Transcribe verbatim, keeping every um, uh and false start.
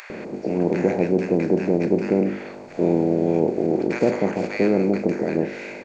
ومربحة جدا جدا جدا و- و- وتافهة حرفيا ممكن تعملها.